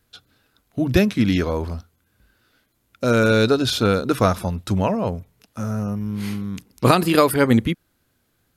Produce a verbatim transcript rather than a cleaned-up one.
Hoe denken jullie hierover? Uh, dat is uh, de vraag van Tomorrow. Um... We gaan het hierover hebben in de piep.